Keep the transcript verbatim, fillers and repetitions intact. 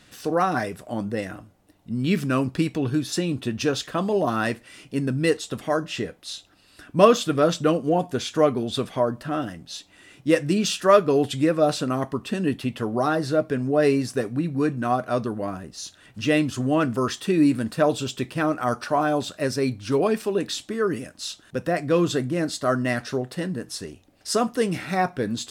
thrive on them. And you've known people who seem to just come alive in the midst of hardships. Most of us don't want the struggles of hard times. Yet these struggles give us an opportunity to rise up in ways that we would not otherwise. James one verse two even tells us to count our trials as a joyful experience, but that goes against our natural tendency. Something happens